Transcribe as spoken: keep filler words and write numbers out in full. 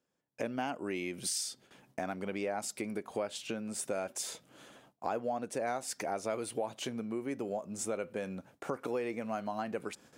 and Matt Reeves, and I'm going to be asking the questions that I wanted to ask as I was watching the movie, the ones that have been percolating in my mind ever since.